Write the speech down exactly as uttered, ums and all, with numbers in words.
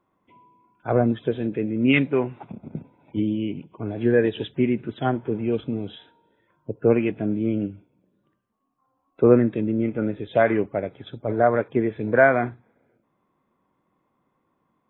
abra nuestros entendimientos y con la ayuda de su Espíritu Santo Dios nos otorgue también todo el entendimiento necesario para que su palabra quede sembrada